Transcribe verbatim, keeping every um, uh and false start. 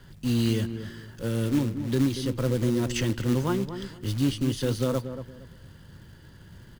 І ну, до місця проведення навчань тренувань здійснюється за рахунок